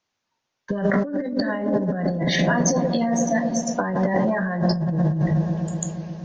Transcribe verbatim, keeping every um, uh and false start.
Der Brückenteil über der Schweizer Piazza ist weiter erhalten geblieben.